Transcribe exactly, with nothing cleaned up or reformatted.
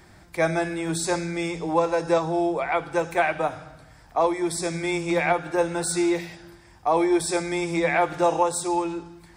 كمن يسمي ولده عبد الكعبة أو يسميه عبد المسيح أو يسميه عبد الرسول